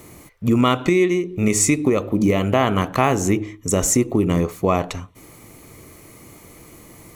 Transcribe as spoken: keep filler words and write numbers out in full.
Jumapili ni siku ya kujiandaa na kazi za siku inayofuata.